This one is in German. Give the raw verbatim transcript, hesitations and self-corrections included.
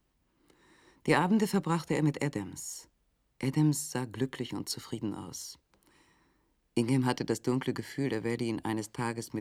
Die Abende verbrachte er mit Adams. Adams sah glücklich und zufrieden aus. Ingham hatte das dunkle Gefühl, er werde ihn eines Tages